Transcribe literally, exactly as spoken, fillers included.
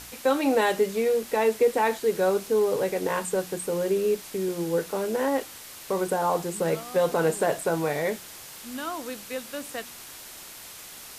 Filming that, did you guys get to actually go to like a NASA facility to work on that? Or was that all just like no. built on a set somewhere? No, we built the set